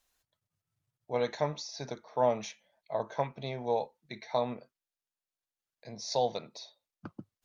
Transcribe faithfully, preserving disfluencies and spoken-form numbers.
When it comes to the crunch, our company will become insolvent.